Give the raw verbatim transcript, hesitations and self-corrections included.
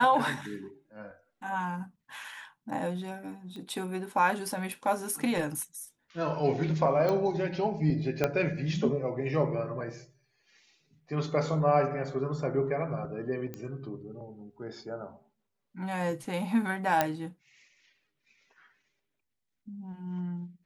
Não. Dele. É. Ah, é, eu já, já tinha ouvido falar justamente por causa das crianças. Não, ouvido falar eu já tinha ouvido, já tinha até visto alguém, alguém jogando, mas tem os personagens, tem as coisas, eu não sabia o que era nada. Ele ia me dizendo tudo, eu não, não conhecia, não. É, tem, é verdade. Hum.